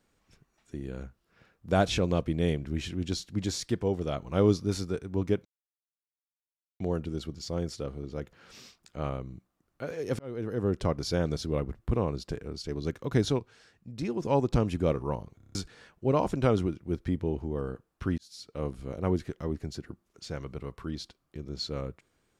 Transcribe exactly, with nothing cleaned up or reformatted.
the uh, that shall not be named. We should we just we just skip over that one. I was this is the we'll get more into this with the science stuff. It was like, um, if I ever talked to Sam, this is what I would put on his, ta- his table. It's like, okay, so deal with all the times you got it wrong. What oftentimes with, with people who are priests of, uh, and I would I would consider Sam a bit of a priest in this uh,